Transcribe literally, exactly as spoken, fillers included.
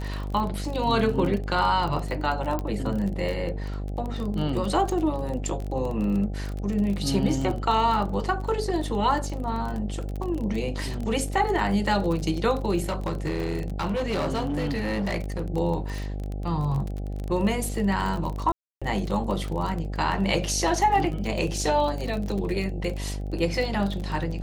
아, 무슨 영화를 고를까 막 생각을 하고 있었는데 어, 음. 여자들은 조금 우리는 이렇게 음. 재밌을까? 뭐 탐 크루즈는 좋아하지만 조금 우리 우리 스타일은 아니다 뭐 이제 이러고 있었거든. 아무래도 여성들은 like 뭐 어, 로맨스나 뭐 나 이런 거 좋아하니까 액션 차라리 그냥 액션이라면 또 모르겠는데 액션이랑은 좀 다르니까